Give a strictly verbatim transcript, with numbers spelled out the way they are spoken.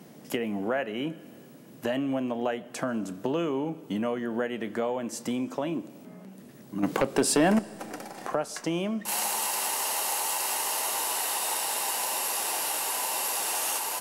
getting ready. Then when the light turns blue, you know you're ready to go and steam clean. I'm going to put this in, press steam.